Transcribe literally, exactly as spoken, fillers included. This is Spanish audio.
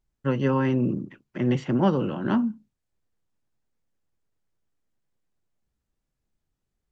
yo en, en ese módulo, ¿no?